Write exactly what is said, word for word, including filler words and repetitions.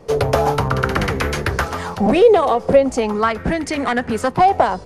We know of printing like printing on a piece of paper.